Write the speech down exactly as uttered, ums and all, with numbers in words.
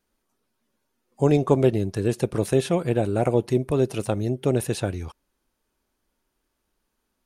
Un inconveniente de este proceso era el largo tiempo de tratamiento necesario.